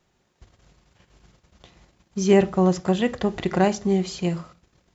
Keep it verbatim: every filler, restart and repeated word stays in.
зеркало скажи кто прекраснее всех